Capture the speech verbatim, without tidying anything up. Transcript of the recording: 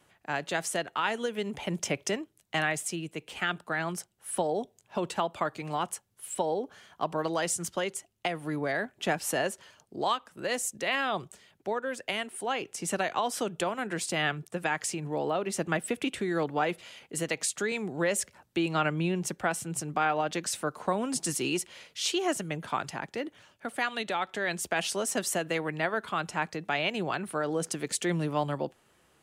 Uh, Jeff said, I live in Penticton and I see the campgrounds full, hotel parking lots full, Alberta license plates everywhere. Jeff says, lock this down. Borders and flights. He said, I also don't understand the vaccine rollout. He said, my fifty-two-year-old wife is at extreme risk being on immune suppressants and biologics for Crohn's disease. She hasn't been contacted. Her family doctor and specialists have said they were never contacted by anyone for a list of extremely vulnerable